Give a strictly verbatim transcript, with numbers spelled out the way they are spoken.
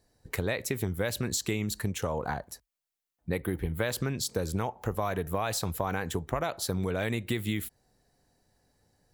the Collective Investment Schemes Control Act. Nedgroup Investments does not provide advice on financial products and will only give you